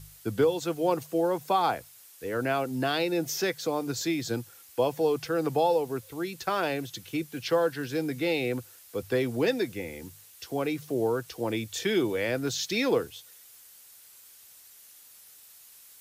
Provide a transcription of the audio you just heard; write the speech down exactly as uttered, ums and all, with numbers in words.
The Bills have won four of five. They are now nine and six on the season. Buffalo turned the ball over three times to keep the Chargers in the game, but they win the game twenty-four twenty-two. And the Steelers